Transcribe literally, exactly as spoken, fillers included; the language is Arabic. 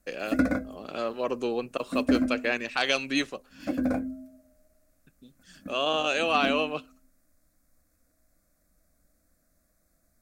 آه، برضه وانت وخطيبتك يعني حاجة نظيفة. اه اوعى يابا.